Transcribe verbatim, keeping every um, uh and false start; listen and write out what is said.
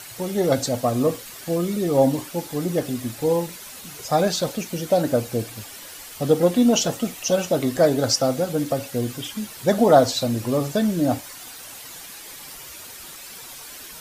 πολύ ατσαπαλό, πολύ όμορφο, πολύ διακριτικό. Θα αρέσει σε αυτούς που ζητάνε κάτι τέτοιο. Θα το προτείνω σε αυτούς που τους αρέσουν τα αγγλικά υγρά στάνταρ, δεν υπάρχει περίπτωση. Δεν κουράζει σαν μικρό, δεν είναι